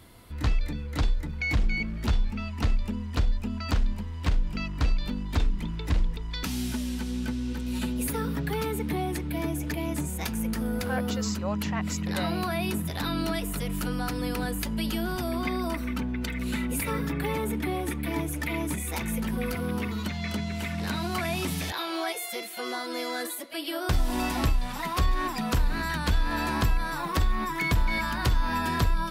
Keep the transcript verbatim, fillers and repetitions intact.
Purchase your tracks today. I'm wasted, I'm wasted from only one sip of you. You're so crazy, crazy, crazy, crazy, sexy cool. And I'm wasted, I'm wasted from only one sip of you.